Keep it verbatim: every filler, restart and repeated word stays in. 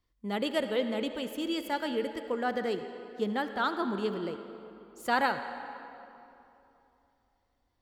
நடிகர்கள் நடிப்பை சீரியஸாக எடுத்துக் கொள்ளாததை என்னால் தாங்க முடியவில்லை. சாரா!